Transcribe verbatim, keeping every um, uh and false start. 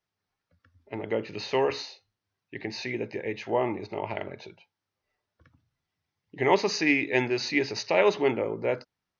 and I go to the source, you can see that the H one is now highlighted. You can also see in the C S S styles window that